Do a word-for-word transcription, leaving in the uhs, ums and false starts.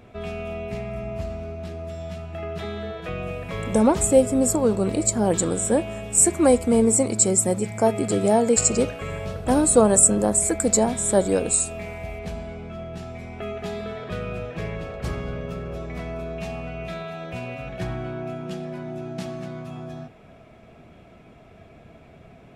Damak zevkimize uygun iç harcımızı sıkma ekmeğimizin içerisine dikkatlice yerleştirip daha sonrasında sıkıca sarıyoruz.